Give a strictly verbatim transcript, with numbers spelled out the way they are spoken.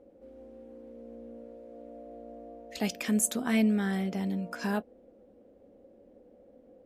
Vielleicht kannst du einmal deinen Körper